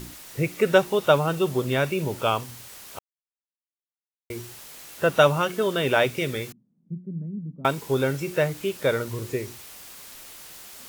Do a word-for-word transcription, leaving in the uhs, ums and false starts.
हिकु दफ़ो तव्हांजो बुनियादी मुक़ाम त तव्हांखे उन इलाइक़े में हिकु नई दुकान खोलण जी तहक़ीक़ करणु घुर्जे।